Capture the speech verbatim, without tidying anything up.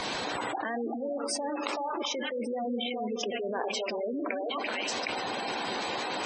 And water should be the only thing we give you that to drink.